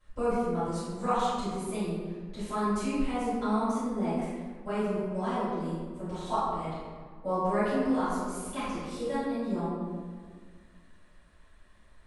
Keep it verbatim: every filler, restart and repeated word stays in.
Both mothers rushed to the scene to find two pairs of arms and legs waving wildly from the hotbed, while broken glass was scattered hither and yon.